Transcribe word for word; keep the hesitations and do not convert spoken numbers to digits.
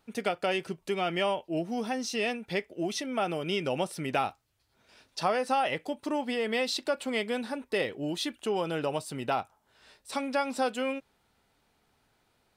퍼센트 가까이 급등하며 오후 한 시엔 백오십만 원이 넘었습니다. 자회사 에코프로비엠의 시가총액은 한때 오십조 원을 넘었습니다. 상장사 중